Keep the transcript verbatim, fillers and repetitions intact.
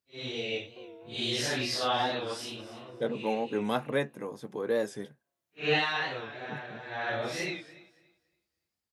eh, belleza visual, algo así, ¿no? Claro, como que más retro, se podría decir. Claro, claro, claro. Sí,